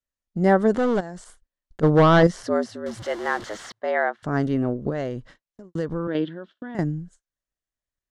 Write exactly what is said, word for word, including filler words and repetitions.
Nevertheless, the wise sorceress did not despair of finding a way to liberate her friends.